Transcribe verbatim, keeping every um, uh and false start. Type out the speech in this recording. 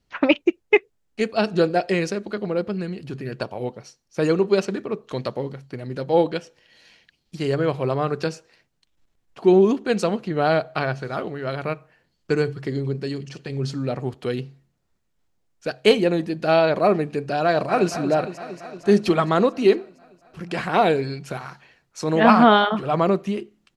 ¿Qué pa- Yo andaba, en esa época, como era de pandemia, yo tenía el tapabocas. O sea, ya uno podía salir, pero con tapabocas. Tenía mi tapabocas. Y ella me bajó la mano, chas. Todos pensamos que iba a, a hacer algo, me iba a agarrar. Pero después que me di cuenta yo, yo tengo el celular justo ahí. O sea, ella no intentaba agarrarme, intentaba agarrar el celular. Entonces yo la manoteé, porque ajá, o sea, eso no va. Yo Ajá. la manoteé